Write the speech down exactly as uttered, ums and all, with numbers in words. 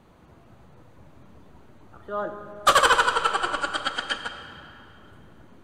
Action.